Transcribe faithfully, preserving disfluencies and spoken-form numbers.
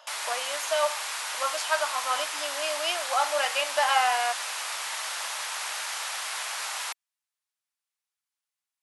كويسة ومفيش حاجة حصلت لي وي وي وقاموا راجعين بقى